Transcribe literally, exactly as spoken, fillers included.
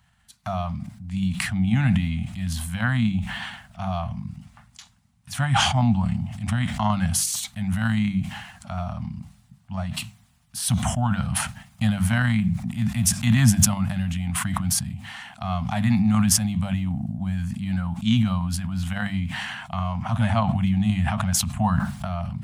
um, the community is very, um, it's very humbling and very honest and very um, like supportive in a very, it, it's, it is its own energy and frequency. Um, I didn't notice anybody with, you know, egos. It was very, um, how can I help? What do you need? How can I support? Um,